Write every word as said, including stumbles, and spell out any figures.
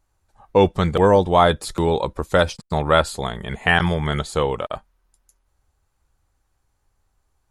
Opened the Worldwide School of Professional Wrestling in Hamel, Minnesota.